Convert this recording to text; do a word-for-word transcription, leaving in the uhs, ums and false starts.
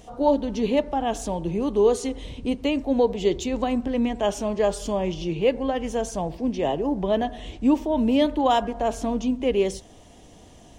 Acordo de reparação do Rio Doce e tem como objetivo a implementação de ações de regularização fundiária urbana e o fomento à habitação de interesse.